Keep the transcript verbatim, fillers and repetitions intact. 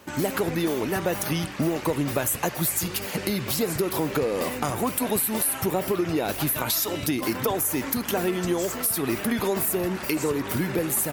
l'accordéon, la batterie ou encore une basse acoustique et bien d'autres encore. Un retour aux sources pour Apollonia qui fera chanter et danser toute la Réunion sur les plus grandes scènes et dans les plus belles salles.